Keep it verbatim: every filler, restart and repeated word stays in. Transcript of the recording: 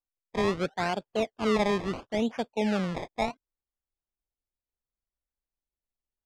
prese parte alla Resistenza comunista